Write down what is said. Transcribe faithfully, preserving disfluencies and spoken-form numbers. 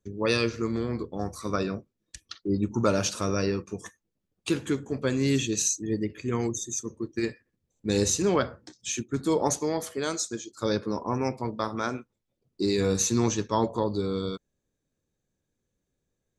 Je voyage le monde en travaillant. Et du coup, bah là, je travaille pour quelques compagnies. J'ai, j'ai des clients aussi sur le côté. Mais sinon, ouais, je suis plutôt en ce moment freelance, mais j'ai travaillé pendant un an en tant que barman. Et euh, sinon, j'ai pas encore de,